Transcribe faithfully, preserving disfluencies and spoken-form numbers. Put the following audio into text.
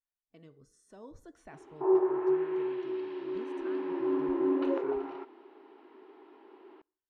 And it was so successful that we're doing it again, this time with a different topic.